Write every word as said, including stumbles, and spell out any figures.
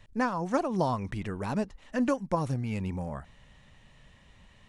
Now run along, Peter Rabbit, and don't bother me any more."